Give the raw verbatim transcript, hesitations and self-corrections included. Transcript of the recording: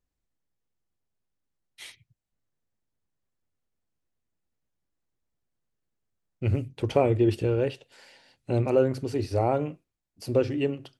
Mhm, total, gebe ich dir recht. Ähm, allerdings muss ich sagen, zum Beispiel eben